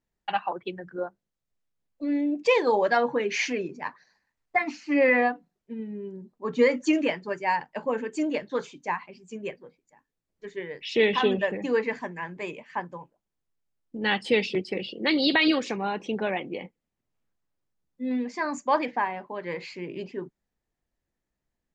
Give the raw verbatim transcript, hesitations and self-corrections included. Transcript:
的好听的歌。嗯，这个我倒会试一下，但是嗯，我觉得经典作家或者说经典作曲家还是经典作曲家，就是他们的地位是很难被撼动的。那确实确实。那你一般用什么听歌软件？嗯，像 Spotify 或者是 YouTube。